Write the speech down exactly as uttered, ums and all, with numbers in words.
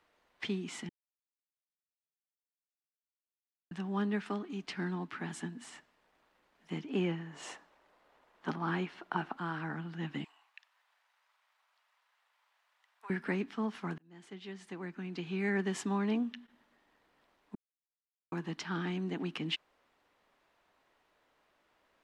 peace, and the wonderful eternal presence that is the life of our living. We're grateful for the messages that we're going to hear this morning, for the time that we can share